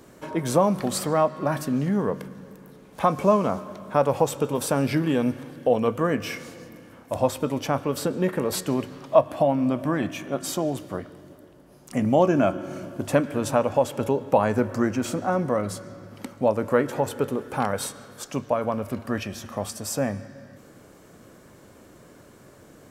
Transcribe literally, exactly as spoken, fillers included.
Examples throughout Latin Europe. Pamplona had a hospital of Saint Julian on a bridge. A hospital chapel of Saint Nicholas stood upon the bridge at Salisbury. In Modena, the Templars had a hospital by the bridge of Saint Ambrose, while the great hospital at Paris stood by one of the bridges across the Seine.